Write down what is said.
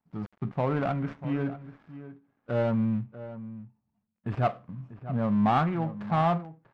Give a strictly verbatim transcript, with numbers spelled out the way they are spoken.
das Tutorial angespielt. Ähm, ich habe hab mir Mario Kart